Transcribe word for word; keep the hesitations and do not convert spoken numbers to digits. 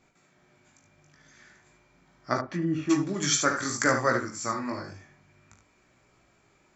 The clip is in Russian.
а ты еще будешь так разговаривать со мной